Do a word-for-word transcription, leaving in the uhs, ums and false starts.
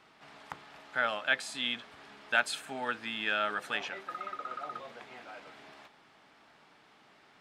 Parallel Exceed, that's for the uh, Rafflesia.